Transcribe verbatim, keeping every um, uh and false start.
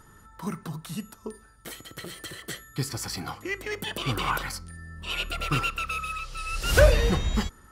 Por poquito. ¿Qué estás haciendo? No lo hagas. No.